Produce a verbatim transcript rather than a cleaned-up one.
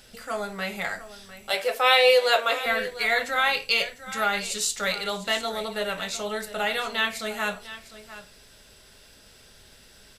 curling my hair. Like if I let my hair air dry, it dries just straight. It'll bend a little bit at my shoulders, but I don't naturally have